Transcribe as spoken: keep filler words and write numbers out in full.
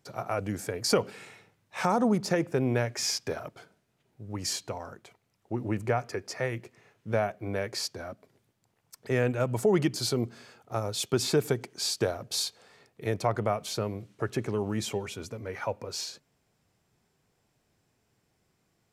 I, I do think. So how do we take the next step? We start. We, we've got to take that next step. And uh, before we get to some uh, specific steps and talk about some particular resources that may help us